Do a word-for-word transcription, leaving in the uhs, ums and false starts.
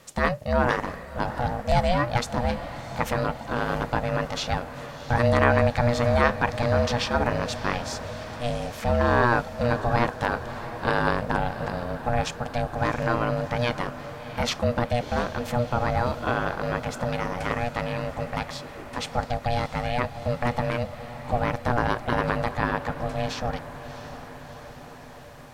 Està igual ara. El dia a dia ja està bé que fem la, la pavimentació, però hem d'anar una mica més enllà perquè no ens sobren espais. Eh, fer una, una coberta eh, del, del poliesportiu cobert nou a la muntanyeta és compatible amb fer un pavelló eh, amb aquesta mirada llarga i tenir un complex esportiu que ja quedaria completament coberta la, la demanda que, que pugui sortir.